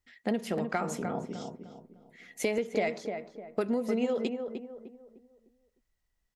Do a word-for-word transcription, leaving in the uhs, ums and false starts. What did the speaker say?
Dan heb je locatie nodig. Zij zegt, kijk, voor het Move the Needle, ik,